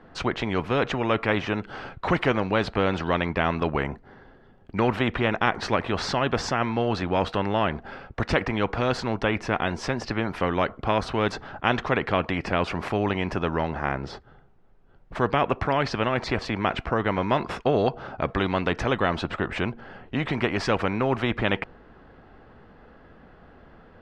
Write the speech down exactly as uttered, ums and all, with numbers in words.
switching your virtual location quicker than Wes Burns running down the wing. NordVPN acts like your cyber Sam Morsey whilst online, protecting your personal data and sensitive info like passwords and credit card details from falling into the wrong hands. For about the price of an I T F C match program a month or a Blue Monday Telegram subscription, you can get yourself a NordVPN account